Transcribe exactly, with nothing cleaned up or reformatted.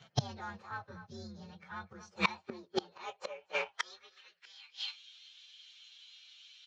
And on top of being an accomplished athlete and actor,